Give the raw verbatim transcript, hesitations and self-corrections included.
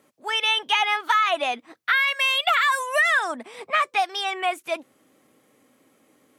We didn't get invited. I mean, how rude! Not that me and Mister